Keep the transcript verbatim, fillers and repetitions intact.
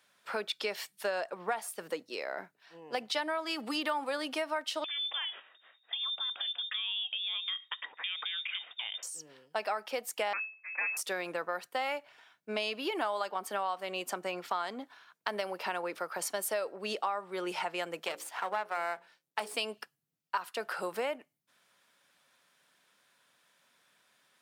approach gift the rest of the year. Mm. Like generally, we don't really give our children. Mm. Like our kids get during their birthday. Maybe, you know, like once in a while if they need something fun. And then we kind of wait for Christmas. So we are really heavy on the gifts. However, I think after COVID,